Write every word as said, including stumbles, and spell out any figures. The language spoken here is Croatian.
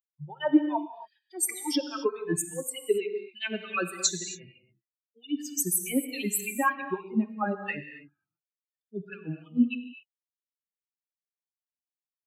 boravimo, te služe kako bi nas podsjetili na nadolazeće vrijeme. U njih su se smjestili svi dani godine koja je pred nama. Upravo oni